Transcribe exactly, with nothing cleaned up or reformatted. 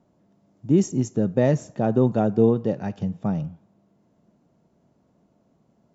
this is the best Gado Gado that I can find